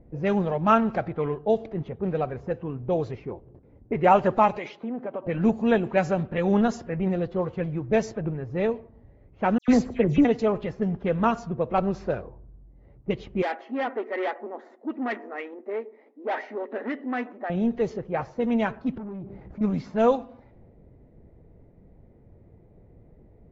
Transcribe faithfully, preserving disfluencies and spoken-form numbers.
Dumnezeu în Roman, capitolul opt, începând de la versetul douăzeci și opt. Pe de altă parte știm că toate lucrurile lucrează împreună spre binele celor ce îl iubesc pe Dumnezeu și anume spre binele celor ce sunt chemați după planul Său. Deci pe aceea pe care i-a cunoscut mai dinainte, i-a și hotărât mai dinainte să fie asemenea chipului Fiului Său,